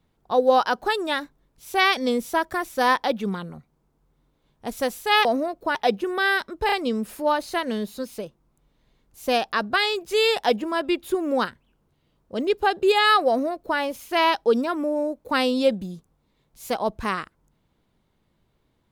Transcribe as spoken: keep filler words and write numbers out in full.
ɔwɔ akwanya sɛ ne nsa ka saa adwuma no. Ɛsɛ sɛ wɔn ho kwan adwuma mpanimfoɔ hyɛ no nso sɛ, sɛ aban gye adwuma bi to mu a, onipa biara wɔ ho kwan sɛ onya mu kwan yɛ bi, sɛ ɔpɛ a.